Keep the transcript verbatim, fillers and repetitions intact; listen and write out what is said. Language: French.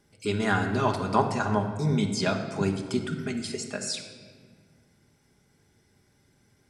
émet un ordre d'enterrement immédiat pour éviter toute manifestation.